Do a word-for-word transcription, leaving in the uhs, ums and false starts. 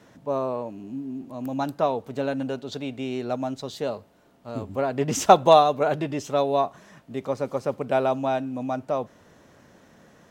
uh, memantau perjalanan Datuk Seri di laman sosial. Uh, hmm. Berada di Sabah, berada di Sarawak, di kawasan-kawasan pedalaman, memantau